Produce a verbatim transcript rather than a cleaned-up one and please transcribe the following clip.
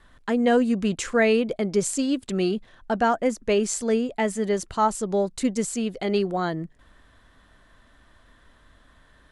I know you betrayed and deceived me about as basely as it is possible to deceive anyone.